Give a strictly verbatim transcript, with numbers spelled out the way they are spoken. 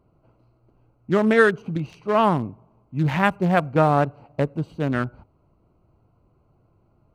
Your marriage to be strong, you have to have God at the center.